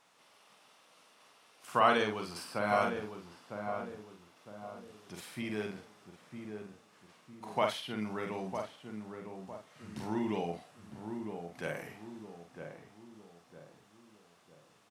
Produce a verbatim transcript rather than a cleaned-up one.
Friday was a sad, Friday was a sad, sad defeated, defeated, question-riddled, question-riddled, brutal, brutal day. Brutal day.